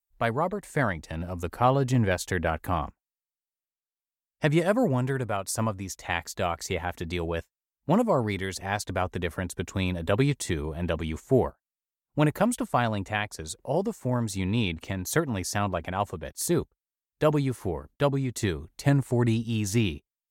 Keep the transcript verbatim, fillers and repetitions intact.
by Robert Farrington of the college investor dot com. Have you ever wondered about some of these tax docs you have to deal with? One of our readers asked about the difference between a W two and W four. When it comes to filing taxes, all the forms you need can certainly sound like an alphabet soup. W four, W two, ten forty E Z.